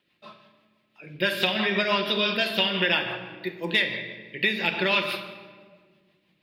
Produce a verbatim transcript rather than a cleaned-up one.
The Son River also called the Son Virat. Okay, it is across